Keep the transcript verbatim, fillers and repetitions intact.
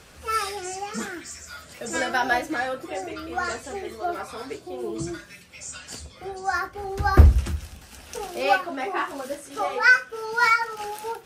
Eu vou levar mais maior do que biquíni. Dessa vez vou levar só um biquíni. Ei, como é que arruma desse jeito?